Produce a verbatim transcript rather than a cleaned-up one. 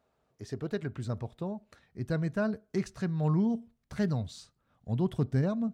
et c'est peut-être le plus important, est un métal extrêmement lourd, très dense. En d'autres termes,